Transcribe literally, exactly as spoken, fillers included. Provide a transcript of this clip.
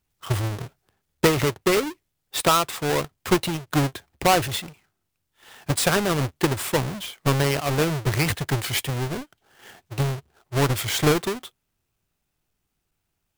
gevonden. P G P staat voor Pretty Good Privacy. Het zijn namelijk telefoons waarmee je alleen berichten kunt versturen die worden versleuteld